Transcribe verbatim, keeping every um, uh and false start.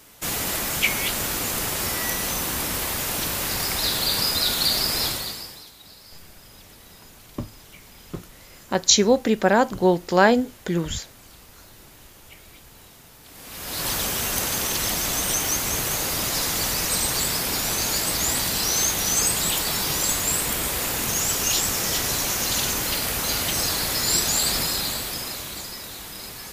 От чего препарат Голдлайн плюс?